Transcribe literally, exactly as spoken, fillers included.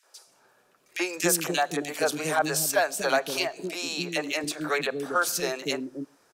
being disconnected because we have this sense that I can't be an integrated person in